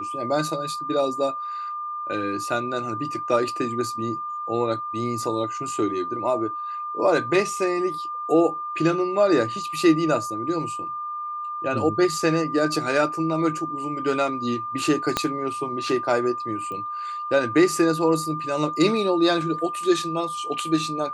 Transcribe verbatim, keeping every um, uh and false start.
Yani ben sana işte biraz da e, senden hani bir tık daha iş tecrübesi bir olarak bir insan olarak şunu söyleyebilirim. Abi var ya beş senelik o planın var ya hiçbir şey değil aslında biliyor musun? Hı Yani o hı. beş sene gerçi hayatından böyle çok uzun bir dönem değil. Bir şey kaçırmıyorsun, bir şey kaybetmiyorsun. Yani beş sene sonrasını planlam emin ol yani şöyle otuz yaşından otuz beşinden